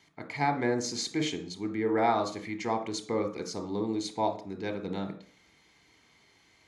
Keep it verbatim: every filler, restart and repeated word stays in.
A cabman's suspicions would be aroused if he dropped us both at some lonely spot in the dead of the night.